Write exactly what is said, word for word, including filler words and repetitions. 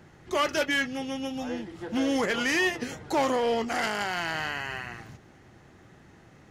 କରିଦେବି ମୁଁ ହେଲି କରୋନା।